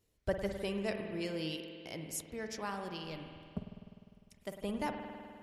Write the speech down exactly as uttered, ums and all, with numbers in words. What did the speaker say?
But the thing that really, and spirituality, and the thing that